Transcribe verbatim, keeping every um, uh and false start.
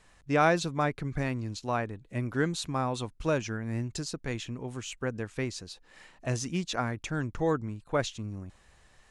The eyes of my companions lighted, and grim smiles of pleasure and anticipation overspread their faces, as each eye turned toward me questioningly.